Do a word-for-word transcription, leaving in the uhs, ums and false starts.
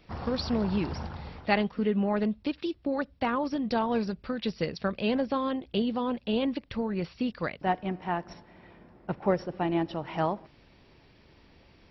personal use. That included more than fifty-four thousand dollars of purchases from Amazon, Avon, and Victoria's Secret. That impacts, of course, the financial health